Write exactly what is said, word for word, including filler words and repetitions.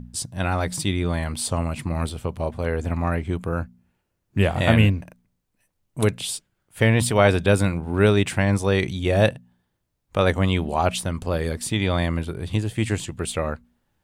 and I like CeeDee Lamb so much more as a football player than Amari Cooper. Yeah, and, I mean, which fantasy wise, it doesn't really translate yet. But like when you watch them play, like CeeDee Lamb is he's a future superstar.